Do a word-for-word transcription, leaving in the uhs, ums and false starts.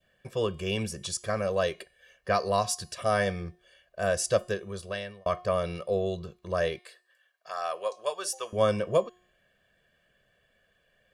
full of games that just kind of like got lost to time, uh, stuff that was landlocked on old, like, uh, what what was the one, what was